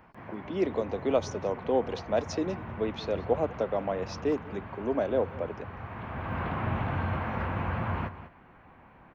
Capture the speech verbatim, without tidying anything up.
Kui piirkonda külastada oktoobrist märtsini, võib seal kohata ka majesteetlikku lumeleopardi.